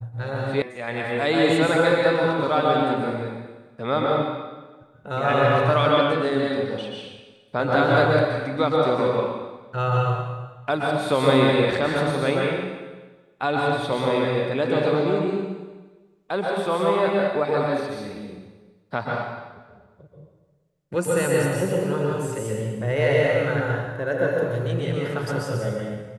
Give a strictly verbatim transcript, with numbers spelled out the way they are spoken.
في آه يعني في أي سنة كان تم اختراع الإنترنت؟ تمام؟ يعني آه اخترعوا النت ده إمتى يا باشا؟ فأنت عندك تديك بقى اختيارات. آه ألف وتسعمية وخمسة وسبعين، ألف وتسعمية وتلاتة وتمانين، ألف وتسعمية وواحد وتسعين. ها بص هي مستحيل تكون واحد وتسعين، فهي يا إما تلاتة وتمانين يا إما خمسة وسبعين.